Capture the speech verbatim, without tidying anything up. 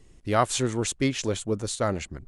The officers were speechless with astonishment.